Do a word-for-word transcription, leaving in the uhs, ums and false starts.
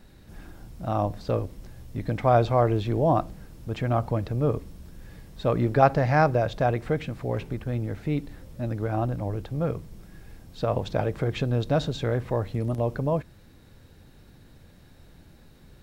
Uh, so you can try as hard as you want, but you're not going to move. So you've got to have that static friction force between your feet and the ground in order to move. So static friction is necessary for human locomotion.